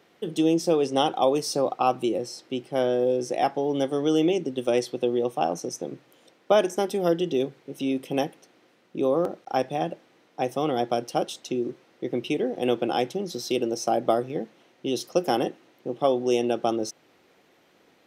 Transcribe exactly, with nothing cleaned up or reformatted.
of doing so is not always so obvious because Apple never really made the device with a real file system. But it's not too hard to do. If you connect your iPad, iPhone, or iPod Touch to your computer and open iTunes, you'll see it in the sidebar here. You just click on it. You'll probably end up on this